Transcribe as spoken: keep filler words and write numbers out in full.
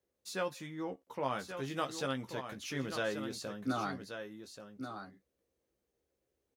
sell to your clients? Because you're not selling to consumers, A, you're selling to consumers, A, you're selling to... No.